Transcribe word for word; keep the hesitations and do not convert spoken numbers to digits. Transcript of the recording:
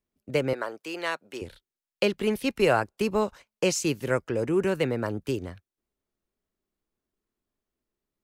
de memantina bir. El principio activo es hidrocloruro de memantina.